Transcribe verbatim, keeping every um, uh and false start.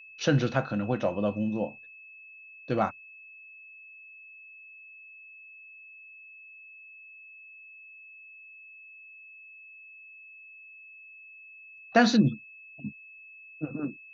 甚至他可能会找不到工作，对吧？但是你，嗯嗯